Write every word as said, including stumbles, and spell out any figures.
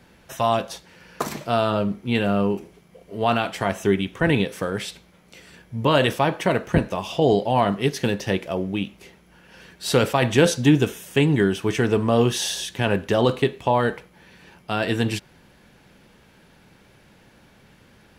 thought, um, you know, why not try three D printing it first? But if I try to print the whole arm, it's going to take a week. So if I just do the fingers, which are the most kind of delicate part, uh, and then just